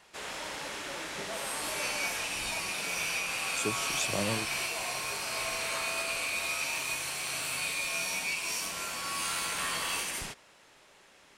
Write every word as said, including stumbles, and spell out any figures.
شوف سبحان الله.